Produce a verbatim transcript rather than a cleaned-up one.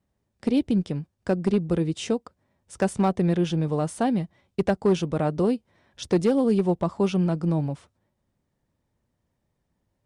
Крепеньким, как гриб-боровичок, с косматыми рыжими волосами и такой же бородой, что делало его похожим на гномов.